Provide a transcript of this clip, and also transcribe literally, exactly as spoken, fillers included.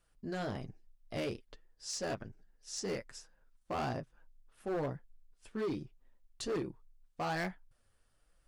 nine, eight, seven, six, five, four, three, two, fire.